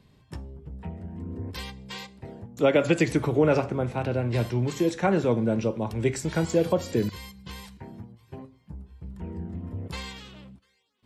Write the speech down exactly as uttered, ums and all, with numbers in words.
Das war ganz witzig, zu Corona sagte mein Vater dann, ja, du musst dir jetzt keine Sorgen um deinen Job machen, wichsen kannst du ja trotzdem.